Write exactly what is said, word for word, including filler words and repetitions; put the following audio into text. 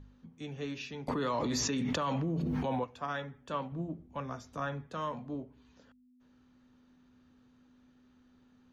In Haitian Creole, you say tambour. One more time, tambour. One last time, tambour.